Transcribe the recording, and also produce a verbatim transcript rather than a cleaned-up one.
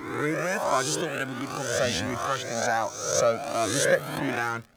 I just thought we'd have a good conversation, we'd thrash things out. So, uh, respect for coming down.